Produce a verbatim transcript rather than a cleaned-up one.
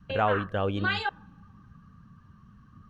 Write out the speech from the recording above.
เราเรายิน